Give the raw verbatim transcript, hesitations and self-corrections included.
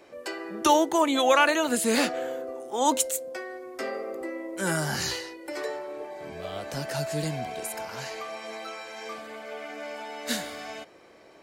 どこにおられるのです？おきつ、うん、またかくれんぼですか？